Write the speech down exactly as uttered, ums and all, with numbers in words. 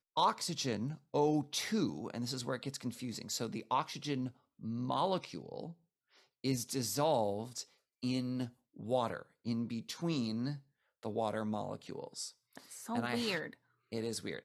oxygen O two, and this is where it gets confusing. So the oxygen molecule is dissolved in water, in between the water molecules. That's so and weird. I, it is weird.